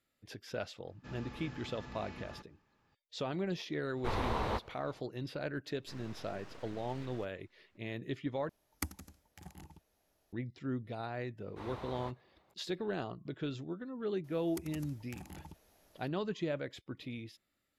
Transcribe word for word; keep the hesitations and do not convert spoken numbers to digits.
successful and to keep yourself podcasting. So I'm going to share with you the most powerful insider tips and insights along the way. And if you've already read through guide, the work along, stick around because we're going to really go in deep. I know that you have expertise